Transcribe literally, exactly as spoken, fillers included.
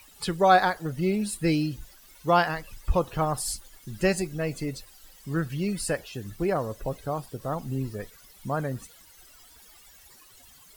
to Riot Act Reviews, the Riot Act podcast's designated review section. We are a podcast about music. My name's